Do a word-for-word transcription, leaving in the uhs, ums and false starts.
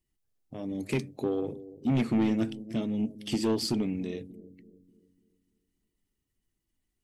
あの、結構意味不明な、あの、騎乗するんで、